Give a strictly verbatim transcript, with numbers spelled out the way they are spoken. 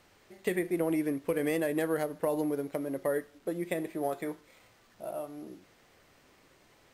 typically don't even put them in. I never have a problem with them coming apart, but you can if you want to. Um,